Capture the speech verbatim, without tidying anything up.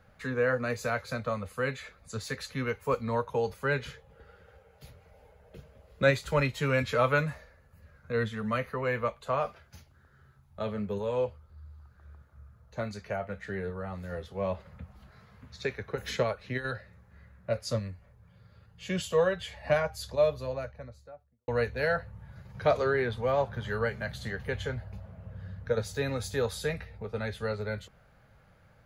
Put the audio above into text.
there, nice accent on the fridge. It's a six cubic foot Norcold fridge. Nice twenty-two inch oven. There's your microwave up top, oven below. Tons of cabinetry around there as well. Let's take a quick shot here at some shoe storage, hats, gloves, all that kind of stuff. Go right there. Cutlery as well, because you're right next to your kitchen. Got a stainless steel sink with a nice residential